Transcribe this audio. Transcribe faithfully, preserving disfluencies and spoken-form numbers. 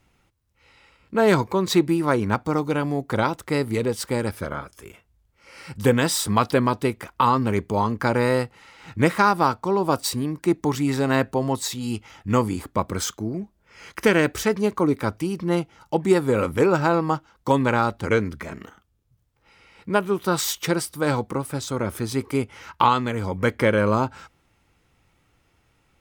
Na jeho konci bývají na programu krátké vědecké referáty. Dnes matematik Henri Poincaré nechává kolovat snímky pořízené pomocí nových paprsků, které před několika týdny objevil Wilhelm Konrad Röntgen. Na dotaz čerstvého profesora fyziky Henriho Becquerela